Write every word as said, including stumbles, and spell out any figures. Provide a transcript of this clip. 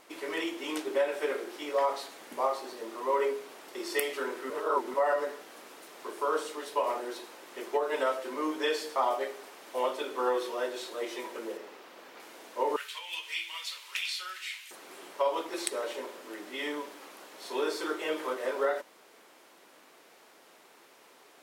The committee deemed the benefit of the key locks boxes in promoting a safer and improved environment for first responders important enough to move this topic onto the borough's legislation committee. Over a total of eight months of research, public discussion, review, solicitor input, and recommendation.